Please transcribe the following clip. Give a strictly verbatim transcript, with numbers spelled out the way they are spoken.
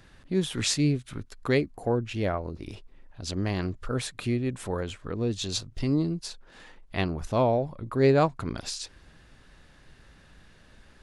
He was received with great cordiality as a man persecuted for his religious opinions, and withal a great alchemist.